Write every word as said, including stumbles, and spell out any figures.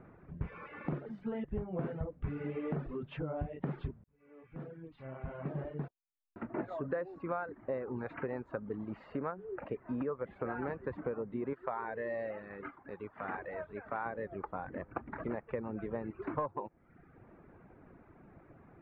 Sleeping when our people try to build them tight. Il Sud-Estival è un'esperienza bellissima che io personalmente spero di rifare, rifare, rifare, rifare, fino a che non divento